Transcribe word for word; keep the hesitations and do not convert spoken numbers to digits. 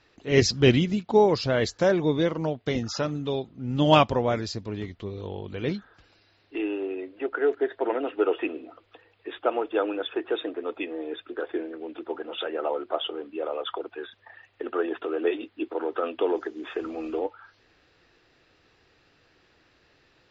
¿Es verídico? O sea, ¿está el gobierno pensando no aprobar ese proyecto de ley? Eh, yo creo que es por lo menos verosímil. Estamos ya en unas fechas en que no tiene explicación de ningún tipo que nos haya dado el paso de enviar a las Cortes el proyecto de ley y, por lo tanto, lo que dice el mundo